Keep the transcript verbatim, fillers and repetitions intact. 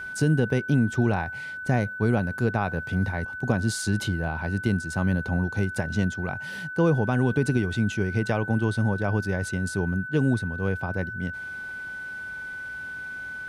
真的被印出来，在微软的各大的平台，不管是实体的、啊、还是电子上面的通路可以展现出来。各位伙伴如果对这个有兴趣，也可以加入工作生活家或者 I C N 四，我们任务什么都会发在里面。